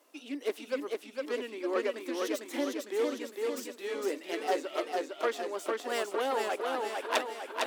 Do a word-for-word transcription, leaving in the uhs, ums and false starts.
You, if you've ever, if you've ever been in New York, I mean, there's just ten billion things to do, and, and as, and as a person wants to plan well, like, well, like, I, I